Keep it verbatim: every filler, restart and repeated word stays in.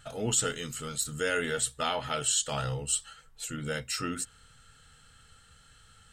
also influenced the various Bauhaus styles through their truth,